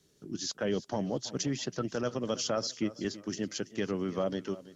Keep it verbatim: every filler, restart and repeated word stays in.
uzyskają pomoc. Oczywiście ten telefon warszawski jest później przekierowywany tu